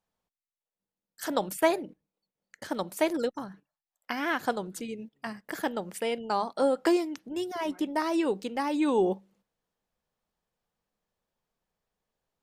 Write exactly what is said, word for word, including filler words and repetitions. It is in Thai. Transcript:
ขนมเส้นขนมเส้นหรือเปล่าอ่าขนมจีนอ่ะก็ขนมเส้นเนาะเออก็ยังนี่ไงกินได้อยู่กินได้อยู่